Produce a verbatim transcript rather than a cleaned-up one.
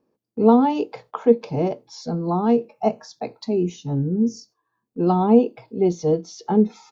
Like crickets and like expectations, like lizards and